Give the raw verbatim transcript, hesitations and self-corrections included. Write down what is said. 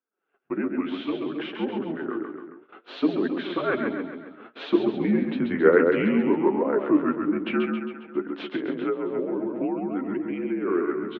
But it was so extraordinary, so exciting, so near to the ideal of a life of adventure that it stands out more important than many areas